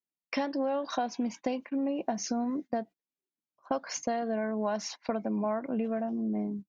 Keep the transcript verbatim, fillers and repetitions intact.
Cantwell has mistakenly assumed that Hochstetter was for the more liberal men.